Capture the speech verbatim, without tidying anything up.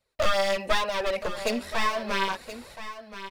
En daarna ben ik op gym gegaan, maar